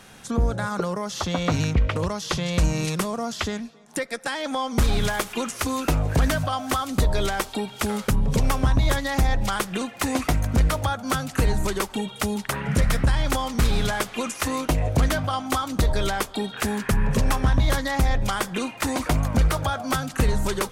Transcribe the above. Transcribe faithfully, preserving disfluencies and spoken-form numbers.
Slow down, no rushing, no rushing, no rushing. Take a time on me like good food. When your bum bum jiggle like cuckoo. Put my money on your head, my dooku. Make a bad man crazy for your cuckoo. Take a time on me like good food. When your bum bum jiggle like cuckoo. Put my money on your head, my dooku. Make a bad man crazy for your